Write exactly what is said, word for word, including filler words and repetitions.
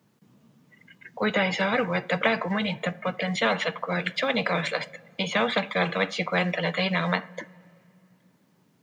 Kui ta ei saa aru, et ta praegu mõnitab potentsiaalset koalitsioonikaaslast, siis ausalt öelda otsigu endale teine amet.